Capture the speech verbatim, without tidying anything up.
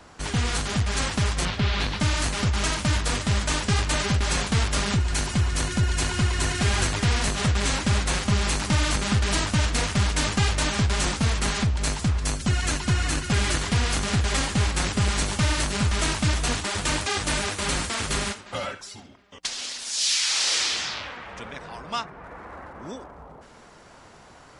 准备好了吗？五、